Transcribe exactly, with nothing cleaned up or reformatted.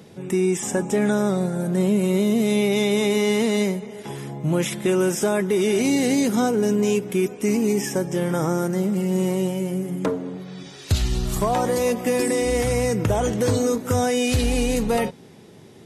ती सजना ने मुश्किल साडी हल नी कीती सजना ने खौरे केड़े दर्द लुकाई बैठ